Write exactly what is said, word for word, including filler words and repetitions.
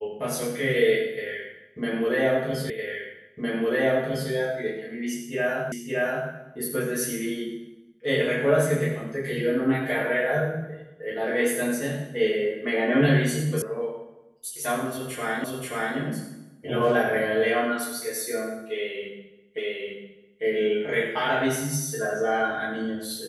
pasó que eh, me mudé a otra ciudad, eh, me mudé a otra ciudad y dejé mi bici tirada, bici tirada, y después decidí, eh, ¿recuerdas que te conté que yo en una carrera de, de larga distancia eh, me gané una bici, pues, pues quizá unos ocho años, ocho años, y luego la regalé a una asociación que, que el repara bicis, se las da a niños